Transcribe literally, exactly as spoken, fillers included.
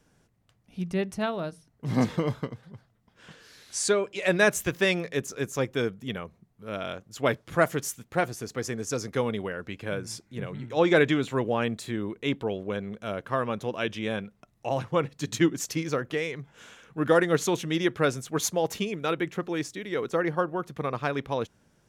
He did tell us. So, and that's the thing. It's it's like the, you know, uh, that's why I preface, preface this by saying this doesn't go anywhere because, you know, mm-hmm. you, all you got to do is rewind to April when uh, Karaman told I G N, all I wanted to do is tease our game. Regarding our social media presence, we're a small team, not a big triple A studio. It's already hard work to put on a highly polished